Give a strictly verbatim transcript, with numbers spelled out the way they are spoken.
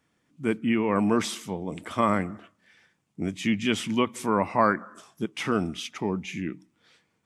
that you are merciful and kind, and that you just look for a heart that turns towards you.